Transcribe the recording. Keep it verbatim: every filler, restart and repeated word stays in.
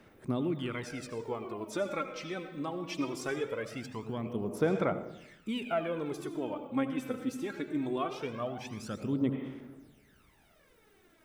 Технологии Российского квантового центра, член научного совета Российского квантового центра, и Алена Мостюкова, магистр физтеха и младший научный сотрудник